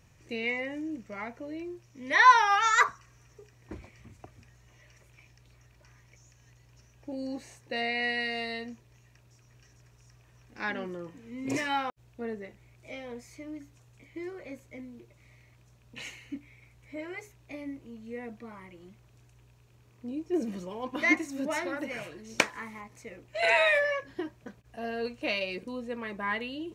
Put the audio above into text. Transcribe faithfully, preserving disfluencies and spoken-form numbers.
Canned broccoli? No! Poosted. I don't know. No. What is it? It was who's who is in who's in your body? You just was on my That's one thing that I had to. Okay, who's in my body?